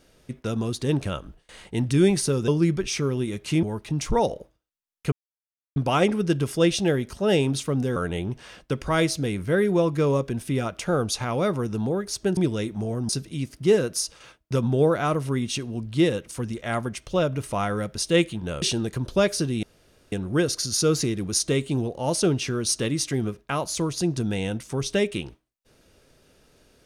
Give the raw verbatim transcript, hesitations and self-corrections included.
the most income. In doing so, they slowly but surely accumulate more control. Combined with the deflationary claims from their earning, the price may very well go up in fiat terms. However, the more expensive more and more E T H gets, the more out of reach it will get for the average pleb to fire up a staking node. The complexity and risks associated with staking will also ensure a steady stream of outsourcing demand for staking.